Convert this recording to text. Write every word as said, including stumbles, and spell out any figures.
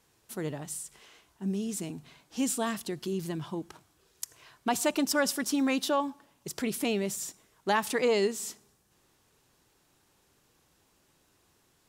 comforted us. Amazing. His laughter gave them hope. My second source for Team Rachel is pretty famous. Laughter is